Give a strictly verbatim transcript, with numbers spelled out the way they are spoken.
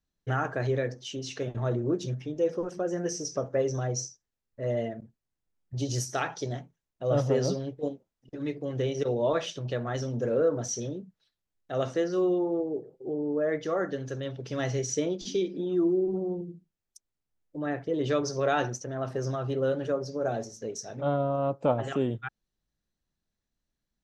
na carreira artística em Hollywood, enfim, daí foi fazendo esses papéis mais é, de destaque, né? Ela fez Aham. um, um filme com Denzel Washington, que é mais um drama, assim. Ela fez o, o Air Jordan também, um pouquinho mais recente, e o, como é aquele, Jogos Vorazes, também ela fez uma vilã nos Jogos Vorazes, aí, sabe? Ah, tá, Mas ela sei.